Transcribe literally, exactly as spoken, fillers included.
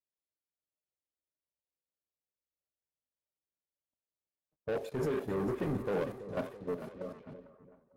What is it you're looking for, Doctor Webber?